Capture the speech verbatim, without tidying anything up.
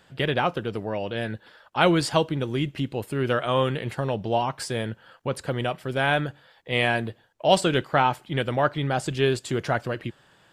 get it out there to the world. And I was helping to lead people through their own internal blocks and what's coming up for them, and also to craft, you know, the marketing messages to attract the right people.